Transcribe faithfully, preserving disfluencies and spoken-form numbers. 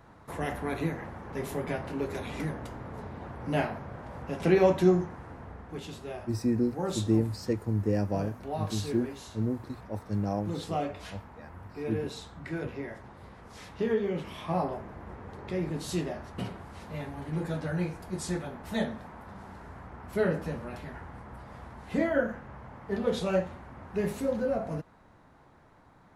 crack right here. They forgot to look at here. Now, the three oh two, which is the Besiedelt zudem Sekundärwald und besucht vermutlich auf der Nahrungssuche auch gerne. It is good here. Here you're hollow. Okay, you can see that. And when you look underneath, it's even thin. Very thin right here. Here, it looks like they filled it up.